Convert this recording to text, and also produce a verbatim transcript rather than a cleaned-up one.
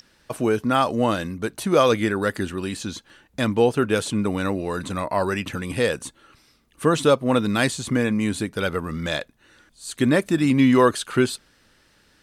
with not one, but two Alligator Records releases, and both are destined to win awards and are already turning heads. First up, one of the nicest men in music that I've ever met. Schenectady, New York's Chris